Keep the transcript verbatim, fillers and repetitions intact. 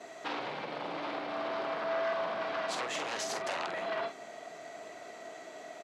So she has to die.